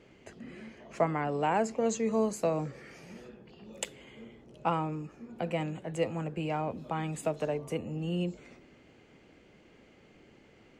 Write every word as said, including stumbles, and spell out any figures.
from our last grocery haul. So um again, I didn't want to be out buying stuff that I didn't need.